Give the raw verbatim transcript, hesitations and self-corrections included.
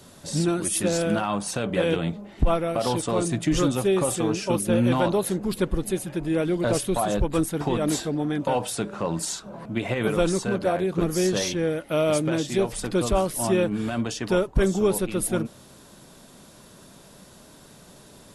which is now Serbia doing. But also institutions of Kosovo should not aspire to put obstacles, behavioral setback, I could say, especially obstacles on membership of Kosovo.